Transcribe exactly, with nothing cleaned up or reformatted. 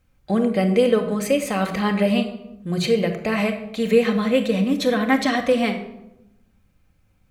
उन गंदे लोगों से सावधान रहें। मुझे लगता है कि वे हमारे गहने चुराना चाहते हैं।